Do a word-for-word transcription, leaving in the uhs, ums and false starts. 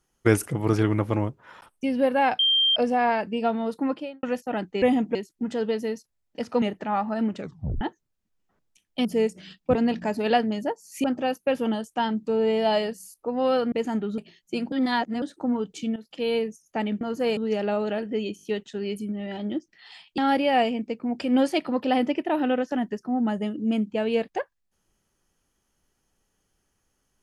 fresca, por decirlo de alguna forma. Sí, es verdad. O sea, digamos, como que en los restaurantes, por ejemplo, es- muchas veces es como el trabajo de muchas personas. Entonces, por en el caso de las mesas, si encuentras personas tanto de edades como empezando sus cinco años, como chinos que están en, no sé, su vida laboral de dieciocho diecinueve años, y una variedad de gente como que, no sé, como que la gente que trabaja en los restaurantes es como más de mente abierta.